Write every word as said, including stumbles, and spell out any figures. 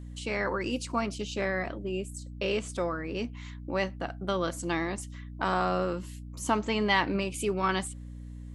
share, we're each going to share at least a story with the, the listeners of something that makes you want to